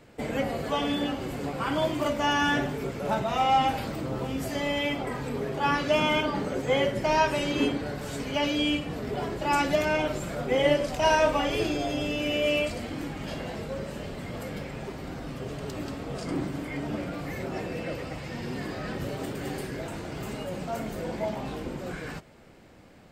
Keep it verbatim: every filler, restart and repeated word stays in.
अनुव्रता भवा तुमसे त्रागर वेदता वही श्रियई त्रागर वेदता वही